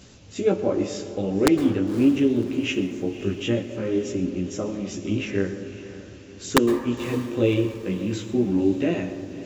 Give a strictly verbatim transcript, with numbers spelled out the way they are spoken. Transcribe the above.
Singapore is already the major location for project financing in Southeast Asia, so it can play a useful role there.